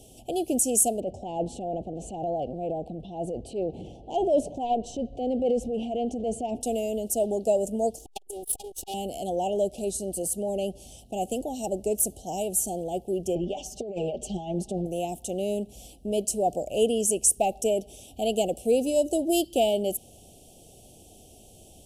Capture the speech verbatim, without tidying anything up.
And you can see some of the clouds showing up on the satellite and radar composite too. A lot of those clouds should thin a bit as we head into this afternoon, and so we'll go with more clouds and sunshine in a lot of locations this morning. But I think we'll have a good supply of sun like we did yesterday at times during the afternoon. Mid to upper eighties expected. And again, a preview of the weekend is